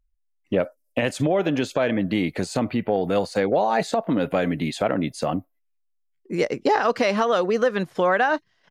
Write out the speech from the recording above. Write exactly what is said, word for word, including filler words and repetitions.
Yep. And it's more than just vitamin D, because some people, they'll say, well, I supplement with vitamin D, so I don't need sun. Yeah. Yeah. Okay. Hello. We live in Florida,